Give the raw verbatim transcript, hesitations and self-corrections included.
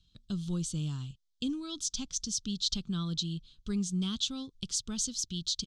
of Voice A I. InWorld's text-to-speech technology brings natural, expressive speech to